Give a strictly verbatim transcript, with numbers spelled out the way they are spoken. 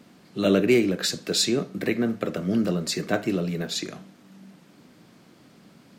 L'alegria i l'acceptació regnen per damunt de l'ansietat i l'alienació.